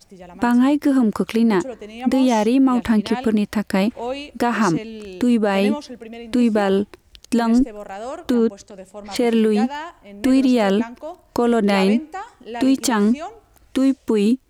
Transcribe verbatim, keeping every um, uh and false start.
बाङाइ गोहोम खोख्लैना दैयारि मावथांखिफोरनि थाखाय गाहाम तुइबाइ, तुइबाल, लं, तुत, शेरलुइ, तुइरियाल, कल'डाइन, तुइचां, तुइपुइ,